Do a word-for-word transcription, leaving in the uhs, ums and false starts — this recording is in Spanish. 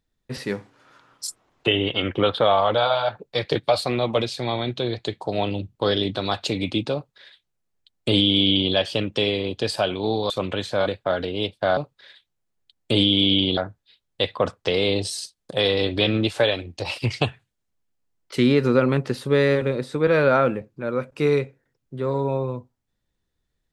precio. Sí, incluso ahora estoy pasando por ese momento y estoy como en un pueblito más chiquitito y la gente te saluda, sonrisa de pareja y la- es cortés, eh, bien diferente. Sí, totalmente, es súper, es súper agradable. La verdad es que yo